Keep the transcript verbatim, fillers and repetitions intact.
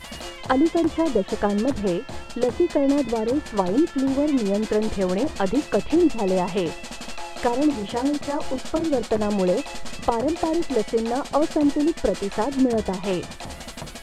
अलीकडच्या दशकांमध्ये लसीकरणाद्वारे स्वाईन फ्लूवर नियंत्रण ठेवणे अधिक कठीण झाले आहे, कारण विषाणूच्या उत्परिवर्तनामुळे पारंपरिक लसींना असंतुलित प्रतिसाद मिळत आहे.